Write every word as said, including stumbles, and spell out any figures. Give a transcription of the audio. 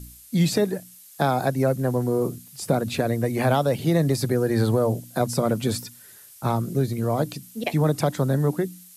You said uh, at the opener when we started chatting that you had other hidden disabilities as well outside of just um, losing your eye. Do yeah. you want to touch on them real quick?